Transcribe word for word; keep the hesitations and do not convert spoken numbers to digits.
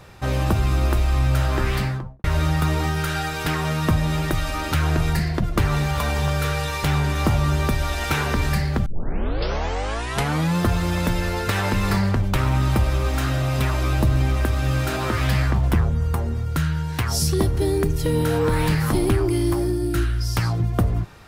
Slipping through my